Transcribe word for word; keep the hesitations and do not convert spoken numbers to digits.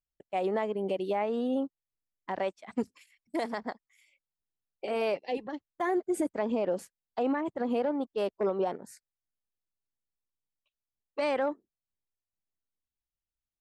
que hay una gringería ahí arrecha. Eh, hay bastantes extranjeros, hay más extranjeros ni que colombianos, pero